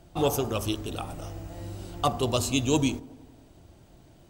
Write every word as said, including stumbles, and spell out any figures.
वफ़िल रफ़ीक़िल आला। अब तो बस ये जो भी